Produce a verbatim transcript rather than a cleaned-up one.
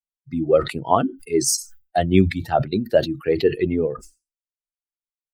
be working on is a new GitHub link that you created in your